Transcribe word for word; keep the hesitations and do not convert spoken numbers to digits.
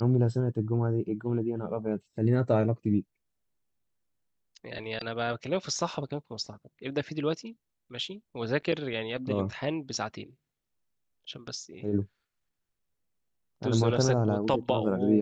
امي لو سمعت الجمله دي الجمله دي انا ابيض، خليني اقطع علاقتي بيك. يعني انا بكلمك في الصح، بكلمك في مصلحتك، ابدا فيه دلوقتي. ماشي، وذاكر يعني قبل اه، الامتحان بساعتين، عشان بس ايه حلو. انا تزنق معتمد نفسك على وجهه وتطبق نظرك و... دي.